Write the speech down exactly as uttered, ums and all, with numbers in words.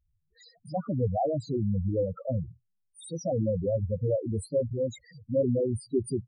Zachowywają się i mówiła jak on. Słyszał media, że była udostępniać norweńskie